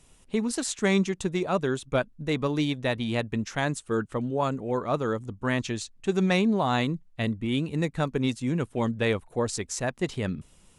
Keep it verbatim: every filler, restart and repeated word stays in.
He was a stranger to the others, but they believed that he had been transferred from one or other of the branches to the main line, and being in the company's uniform, they of course accepted him.